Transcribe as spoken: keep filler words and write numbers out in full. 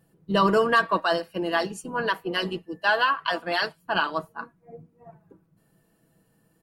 Logró una Copa del Generalísimo en la final disputada al Real Zaragoza.